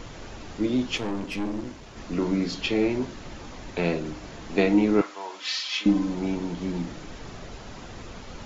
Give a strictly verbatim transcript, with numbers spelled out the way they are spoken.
Lee Chong-jun, Louise Chen, and Venerable Shin Min-hee.